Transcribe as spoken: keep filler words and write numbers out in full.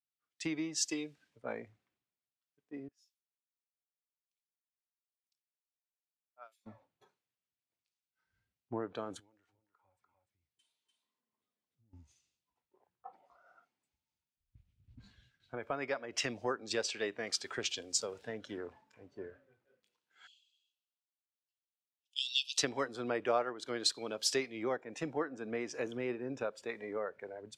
T Vs, Steve, if I put these. Um, more of Don's wonderful coffee. And I finally got my Tim Hortons yesterday thanks to Christian, so thank you, thank you. Tim Hortons when my daughter was going to school in upstate New York, and Tim Hortons had made, has made it into upstate New York, and I would